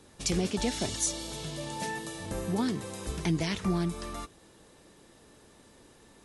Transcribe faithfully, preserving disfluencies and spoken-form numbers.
to make a difference. One, and that one